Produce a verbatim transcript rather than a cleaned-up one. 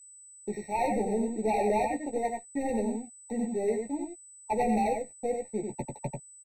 Beschreibungen über allergische Reaktionen sind selten, aber meist heftig.